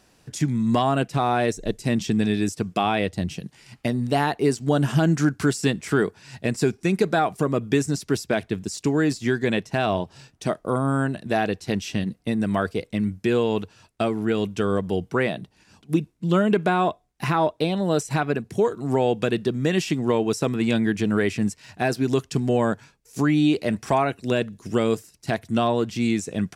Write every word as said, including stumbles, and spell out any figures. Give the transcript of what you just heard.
to monetize attention than it is to buy attention. And that is one hundred percent true. And so think about, from a business perspective, the stories you're going to tell to earn that attention in the market and build a real durable brand. We learned about how analysts have an important role, but a diminishing role with some of the younger generations as we look to more free and product-led growth technologies and